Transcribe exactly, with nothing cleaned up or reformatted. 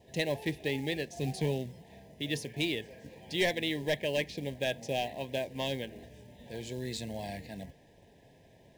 ten or fifteen minutes until he disappeared. Do you have any recollection of that uh, of that moment? There's a reason why I kind of